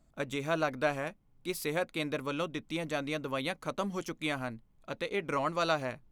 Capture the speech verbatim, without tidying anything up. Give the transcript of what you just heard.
ਅਜਿਹਾ ਲੱਗਦਾ ਹੈ ਕਿ ਸਿਹਤ ਕੇਂਦਰ ਵੱਲੋਂ ਦਿੱਤੀਆਂ ਜਾਂਦੀਆਂ ਦਵਾਈਆਂ ਖਤਮ ਹੋ ਚੁੱਕੀਆਂ ਹਨ ਅਤੇ ਇਹ ਡਰਾਉਣ ਵਾਲਾ ਹੈ।